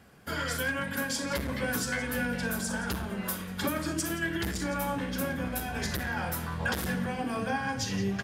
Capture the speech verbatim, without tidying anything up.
Stand up crashing like a flash, second down to sound. Close to the grease, got on the drug, a lot of crowd. Nothing wrong, no logic.